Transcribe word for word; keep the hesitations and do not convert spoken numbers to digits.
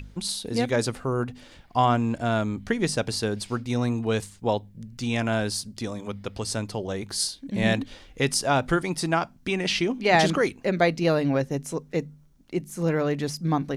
As yep. you guys have heard on um, previous episodes, we're dealing with, well, Deanna is dealing with the placental lakes, mm-hmm. and it's uh, proving to not be an issue, yeah, which is great. And by dealing with, it's it it's literally just monthly